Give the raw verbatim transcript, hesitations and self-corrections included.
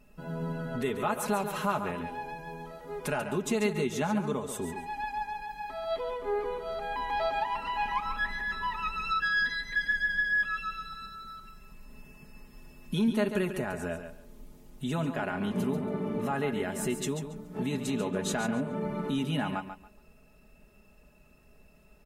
De Václav Havel. Traducere de Jean Grosu. Interpretează Ion Caramitru, Valeria Seciu, Virgil Ogășanu, Irina Ma